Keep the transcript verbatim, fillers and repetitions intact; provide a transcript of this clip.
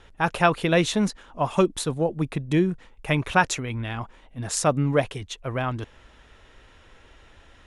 Our calculations, our hopes of what we could do, came clattering now in a sudden wreckage around us.